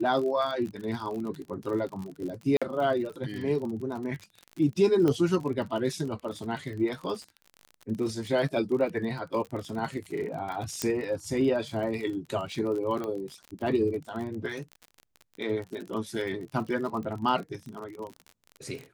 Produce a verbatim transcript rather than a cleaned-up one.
agua y tenés a uno que controla como que la tierra y otro es sí. medio como que una mezcla. Y tienen lo suyo porque aparecen los personajes viejos. Entonces ya a esta altura tenés a todos personajes que a Seiya ya es el caballero de oro de Sagitario directamente. Este, entonces están peleando contra Marte, si no me equivoco. Sí.